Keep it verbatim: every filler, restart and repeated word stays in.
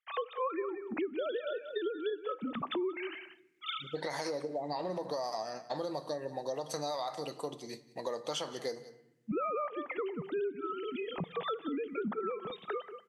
فكرة حلوة دي. أنا عمري ما جا- عمري ما جر- ما جربت إن أنا أبعت له ريكورد دي، ما جربتهاش قبل كده.